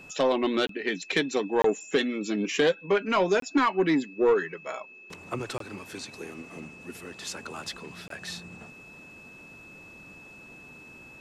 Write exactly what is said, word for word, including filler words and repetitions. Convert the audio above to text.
telling him that his kids will grow fins and shit. But no, that's not what he's worried about. I'm not talking about physically. I'm, I'm referring to psychological effects.